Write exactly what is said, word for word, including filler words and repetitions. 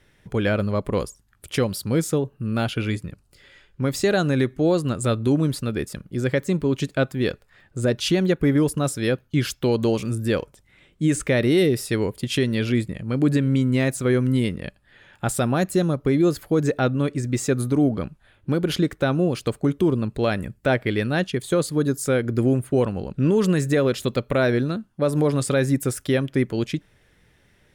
Популярный вопрос. В чем смысл нашей жизни? Мы все рано или поздно задумаемся над этим и захотим получить ответ, зачем я появился на свет и что должен сделать. И, скорее всего, в течение жизни мы будем менять свое мнение. А сама тема появилась в ходе одной из бесед с другом. Мы пришли к тому, что в культурном плане, так или иначе, все сводится к двум формулам. Нужно сделать что-то правильно, возможно, сразиться с кем-то и получить